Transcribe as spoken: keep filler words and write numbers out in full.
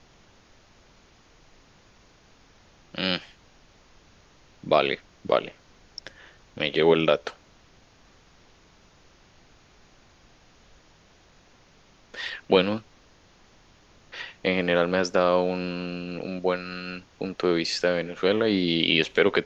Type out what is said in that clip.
Mm, vale, vale. Me llevo el dato. Bueno, en general me has dado un, un buen punto de vista de Venezuela y, y espero que